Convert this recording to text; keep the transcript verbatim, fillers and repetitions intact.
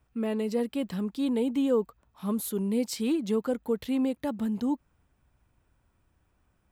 मैनेजरकेँ धमकी नहि दियौक। हम सुनने छी जे ओकर कोठरीमे एकटा बन्दूक